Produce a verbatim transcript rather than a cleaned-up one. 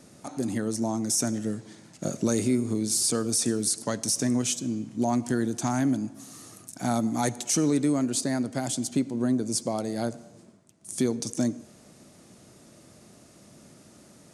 I've been here as long as Senator uh, Leahy, whose service here is quite distinguished in a long period of time. And um, I truly do understand the passions people bring to this body. I feel to think